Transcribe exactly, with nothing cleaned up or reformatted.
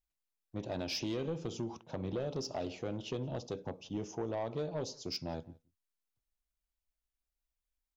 Mit einer Schere versucht Camilla, das Eichhörnchen aus der Papiervorlage auszuschneiden.